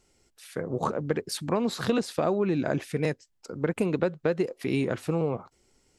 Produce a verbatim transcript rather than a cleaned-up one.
في وخ... بر- سوبرانوس خلص في اول الالفينات. بريكنج باد بادئ في ايه ألفين